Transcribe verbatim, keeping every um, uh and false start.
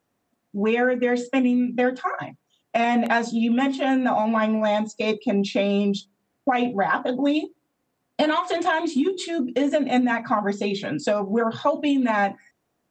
where they're spending their time. And as you mentioned, the online landscape can change quite rapidly. And oftentimes YouTube isn't in that conversation. So we're hoping that